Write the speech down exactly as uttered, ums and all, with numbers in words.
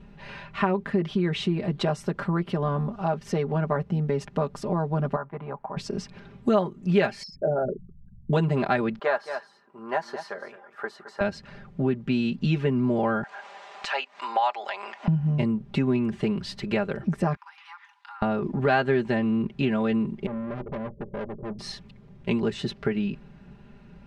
how could he or she adjust the curriculum of, say, one of our theme-based books or one of our video courses? Well, yes. Uh, one thing I would guess yes. necessary for success would be even more tight modeling mm-hmm. and doing things together. Exactly. Uh, rather than, you know, in, in English is pretty